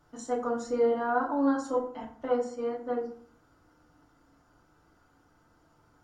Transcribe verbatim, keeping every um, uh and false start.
Se consideraba una subespecie del